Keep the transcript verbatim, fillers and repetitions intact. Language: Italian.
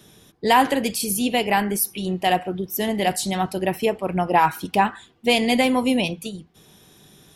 L'altra decisiva e grande spinta alla produzione della cinematografia pornografica venne dai movimenti hippie.